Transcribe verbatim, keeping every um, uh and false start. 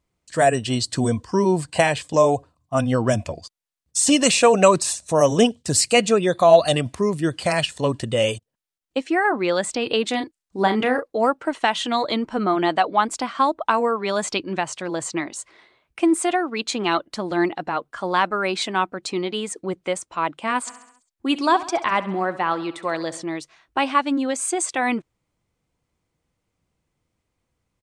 strategies to improve cash flow on your rentals. See the show notes for a link to schedule your call and improve your cash flow today. If you're a real estate agent, lender, or professional in Pomona that wants to help our real estate investor listeners, consider reaching out to learn about collaboration opportunities with this podcast. We'd love to add more value to our listeners by having you assist our investors.